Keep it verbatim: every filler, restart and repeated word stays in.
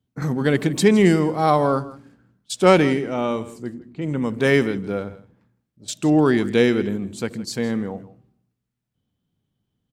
We're going to continue our study of the kingdom of David, the, the story of David in Second Samuel.